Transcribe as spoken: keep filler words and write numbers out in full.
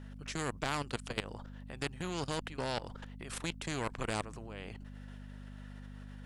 but you are bound to fail, and then who will help you all if we too are put out of the way?